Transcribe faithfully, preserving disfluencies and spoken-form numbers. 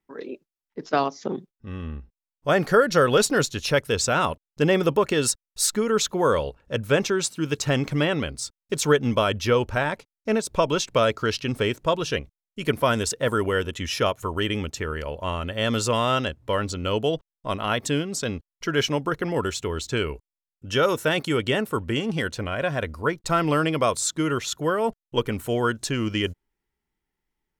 Great. It's awesome. Mm. Well, I encourage our listeners to check this out. The name of the book is Scooter Squirrel, Adventures Through the Ten Commandments. It's written by Joe Pack, and it's published by Christian Faith Publishing. You can find this everywhere that you shop for reading material, on Amazon, at Barnes and Noble, on iTunes, and traditional brick-and-mortar stores, too. Joe, thank you again for being here tonight. I had a great time learning about Scooter Squirrel. Looking forward to the